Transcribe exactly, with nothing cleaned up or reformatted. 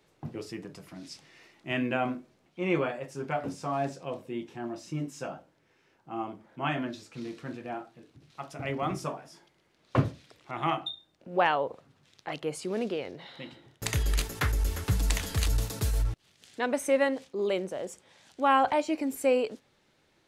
You'll see the difference. And um, anyway, it's about the size of the camera sensor. Um, my images can be printed out up to A one size. Haha. Well, I guess you win again. Thank you. Number seven, lenses. Well, as you can see,